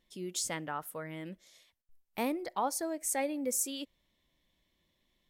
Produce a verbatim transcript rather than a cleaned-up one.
Huge send-off for him. And also exciting to see